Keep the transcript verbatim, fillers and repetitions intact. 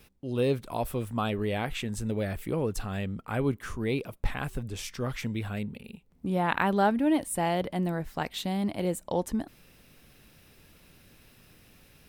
lived off of my reactions and the way I feel all the time, I would create a path of destruction behind me. Yeah, I loved when it said in the reflection, it is ultimately